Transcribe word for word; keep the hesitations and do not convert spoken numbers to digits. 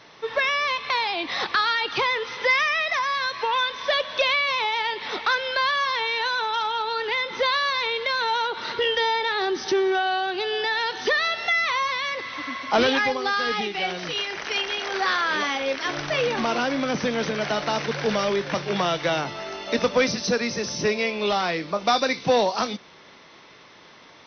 Rain, I can stand up once again on my own, and I know that I'm strong enough to man. Alam niyo po mga kaibigan, and she is singing live. Ang saya. Maraming mga singers na natatakot umawit pag umaga. Ito po si Charisse singing live. Magbabalik po ang